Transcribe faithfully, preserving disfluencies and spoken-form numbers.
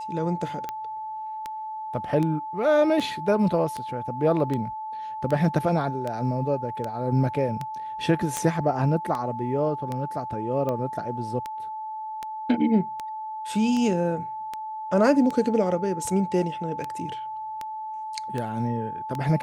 لو انت حابب. طب حلو، آه ماشي، ده متوسط شويه. طب يلا بينا. طب احنا اتفقنا على على الموضوع ده كده، على المكان. شركة السياحة بقى، هنطلع عربيات ولا نطلع طيارة ولا نطلع ايه بالظبط؟ في آه، انا عادي ممكن اجيب العربيه، بس مين تاني؟ احنا نبقى كتير. يعني طب احنا